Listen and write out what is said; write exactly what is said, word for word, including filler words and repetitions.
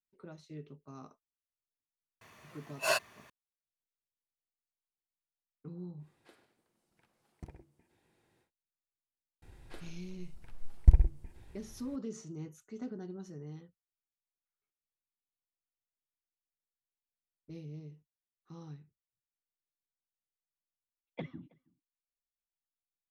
クラシルとか、ブタとか。おお。へえ。いや、そうですね。作りたくなりますよね。ええええ。はい。